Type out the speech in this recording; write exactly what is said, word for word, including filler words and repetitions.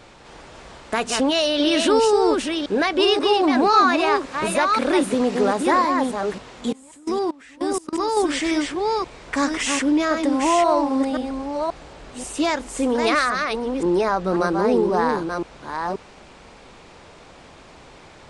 Точнее, лежу на берегу моря с закрытыми глазами и слушаю, слушаю, как шумят волны. Сердце меня не обмануло.